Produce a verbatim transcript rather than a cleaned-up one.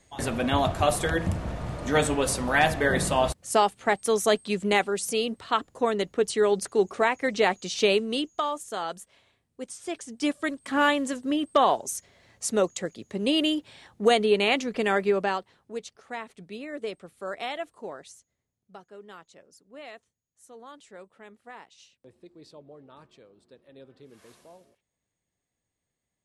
It's a vanilla custard drizzled with some raspberry sauce. Soft pretzels like you've never seen, popcorn that puts your old school Cracker Jack to shame, meatball subs with six different kinds of meatballs. Smoked turkey panini. Wendy and Andrew can argue about which craft beer they prefer. And, of course, Bucco nachos with cilantro creme fraiche. I think we saw more nachos than any other team in baseball.